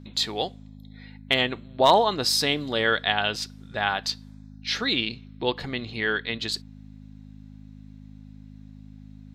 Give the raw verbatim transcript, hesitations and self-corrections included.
tool. And while on the same layer as that tree, we'll come in here and just